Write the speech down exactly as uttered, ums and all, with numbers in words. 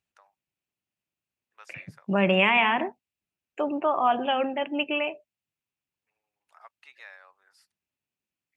सकता हूँ, बस यही सब। बढ़िया यार, तुम तो ऑलराउंडर निकले। आपकी क्या है हॉबीज?